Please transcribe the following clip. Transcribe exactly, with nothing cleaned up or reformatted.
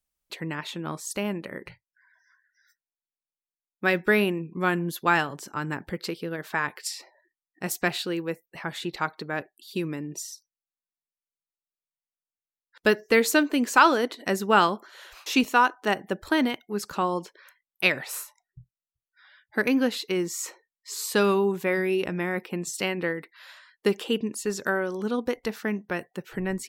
international standard. My brain runs wild on that particular fact, especially with how she talked about humans. But there's something solid as well. She thought that the planet was called Earth. Her English is so very American standard. The cadences are a little bit different, but the pronunciation